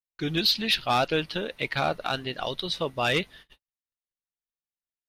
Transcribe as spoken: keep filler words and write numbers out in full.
Genüsslich radelte Eckhart an den Autos vorbei,